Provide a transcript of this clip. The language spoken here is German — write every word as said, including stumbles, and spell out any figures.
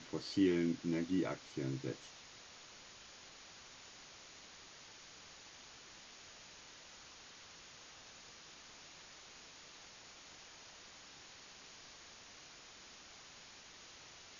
fossilen Energieaktien setzt.